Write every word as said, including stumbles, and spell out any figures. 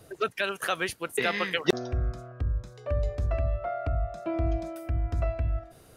זאת קנו אותך ויש פוצקה פה